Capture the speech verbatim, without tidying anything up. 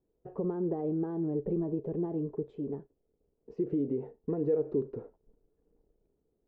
Raccomanda Emmanuel prima di tornare in cucina. Si fidi, mangerà tutto.